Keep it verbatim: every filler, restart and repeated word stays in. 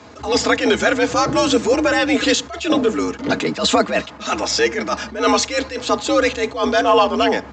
Alles strak in de verf en foutloze voorbereiding, geen spatje op de vloer. Dat klinkt als vakwerk. Ah, dat is zeker dat. Mijn maskeertip zat zo recht, hij kwam bijna laten hangen.